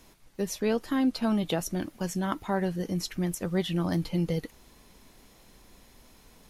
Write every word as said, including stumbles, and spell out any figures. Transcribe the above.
This real-time tone adjustment was not part of the instrument's original intended.